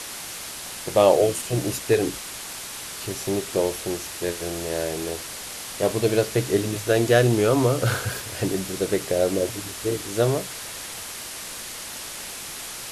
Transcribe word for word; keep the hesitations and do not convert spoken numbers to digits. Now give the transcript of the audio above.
Ben olsun isterim. Kesinlikle olsun isterim yani. Ya bu da biraz pek elimizden gelmiyor ama hani burada pek karar verdiğimiz değiliz ama